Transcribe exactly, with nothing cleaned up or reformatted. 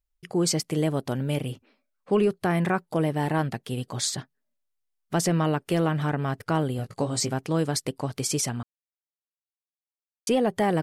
ikuisesti levoton meri, huljuttaen rakkolevää rantakivikossa. Vasemmalla kellanharmaat kalliot kohosivat loivasti kohti sisämaa. Siellä täällä